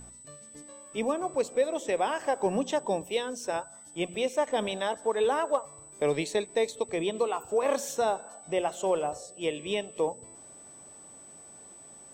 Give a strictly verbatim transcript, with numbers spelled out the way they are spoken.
Y bueno, pues Pedro se baja con mucha confianza y empieza a caminar por el agua. Pero dice el texto que viendo la fuerza de las olas y el viento,